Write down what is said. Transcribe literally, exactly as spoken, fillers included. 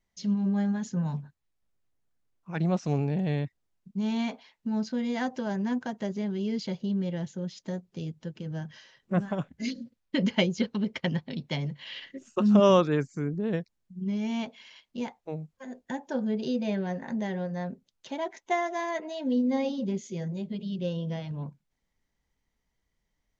私も思いますもん。ありますもんね。ねえ、もうそれ、あとはなかったら全部勇者ヒンメルはそうしたって言っとけば、まあ、大丈夫かな、みたいな。うん。そうですね。ねえ。いや、うん、あ、あとフリーレンはなんだろうな。キャラクターがね、みんないいですよね、フリーレン以外も。